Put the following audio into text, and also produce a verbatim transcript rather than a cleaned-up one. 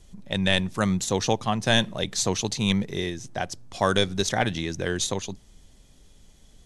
And then from social content, like social team is, that's part of the strategy, is there's social